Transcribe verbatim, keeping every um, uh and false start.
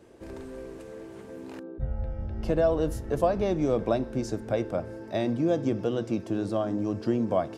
Cadel, if, if I gave you a blank piece of paper and you had the ability to design your dream bike,